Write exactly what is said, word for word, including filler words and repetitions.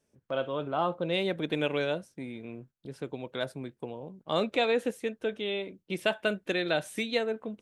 para todos lados con ella porque tiene ruedas y eso como que la hace muy cómodo. Aunque a veces siento que quizás está entre la silla del computador